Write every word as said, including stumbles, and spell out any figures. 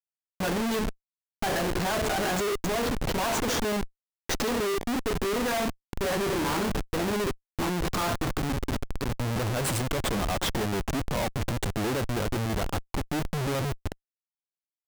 Familien eine Kerze an, also solche klassischen stereotype Bilder werden genannt, wenn man fragt. Das heißt, es sind doch so eine Art Stereotype, auch bestimmte Bilder, die also wieder abgerufen werden.